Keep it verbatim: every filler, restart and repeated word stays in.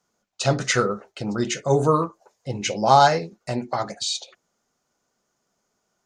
Temperature can reach over in July and August.